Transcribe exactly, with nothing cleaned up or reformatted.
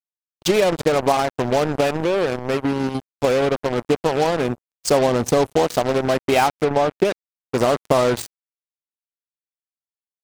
G M's going to buy from one vendor and maybe Toyota from a different one and so on and so forth. Some of them might be aftermarket because our cars